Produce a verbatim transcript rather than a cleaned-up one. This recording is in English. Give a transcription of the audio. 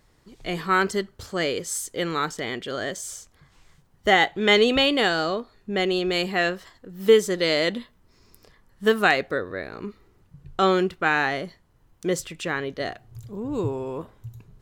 a haunted place in Los Angeles that many may know, many may have visited, the Viper Room, owned by Mister Johnny Depp. Ooh.